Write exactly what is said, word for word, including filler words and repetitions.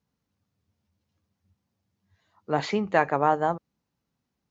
La cinta acabada va ser llançada a la venda.